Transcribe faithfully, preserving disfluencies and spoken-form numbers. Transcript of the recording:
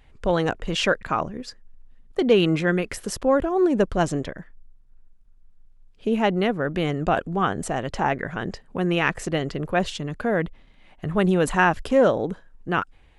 pulling up his shirt collars. "The danger makes the sport only the pleasanter." He had never been but once at a tiger hunt when the accident in question occurred, and when he was half killed, not